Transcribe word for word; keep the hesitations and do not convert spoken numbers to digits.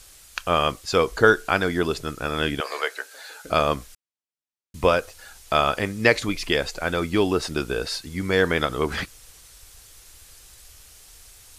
Um, so, Kurt, I know you're listening, and I know you don't know Victor. Um, but, uh, and next week's guest, I know you'll listen to this. You may or may not know.